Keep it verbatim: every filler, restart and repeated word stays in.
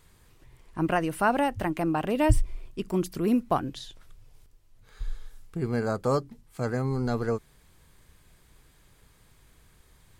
Amb Ràdio Fabra trenquem barreres i construïm ponts. Primer de tot, farem una breu